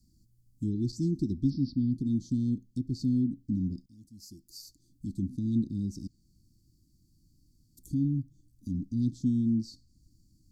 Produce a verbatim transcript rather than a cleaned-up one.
You're listening to the Business Marketing Show, episode number eighty-six. You can find us at com on iTunes,